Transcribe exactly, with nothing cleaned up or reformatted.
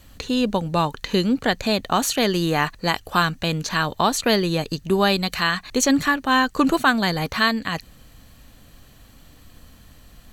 ที่บ่งบอกถึงประเทศออสเตรเลียและความเป็นชาวออสเตรเลียอีกด้วยนะคะดิฉันคาดว่าคุณผู้ฟังหลายๆท่านอาจ